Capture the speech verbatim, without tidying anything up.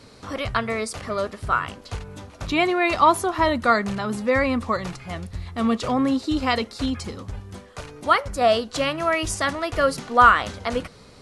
put it under his pillow to find. January also had a garden that was very important to him, and which only he had a key to. One day, January suddenly goes blind and becomes